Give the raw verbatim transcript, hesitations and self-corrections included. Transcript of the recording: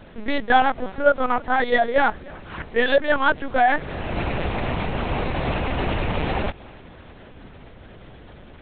भी ज़्यादा खूबसूरत होना था ये एरिया। पहले भी हम आ चुका है।